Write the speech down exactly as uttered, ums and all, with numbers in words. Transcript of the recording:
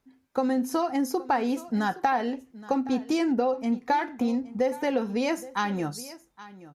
Comenzó en su país natal compitiendo en karting desde los diez años.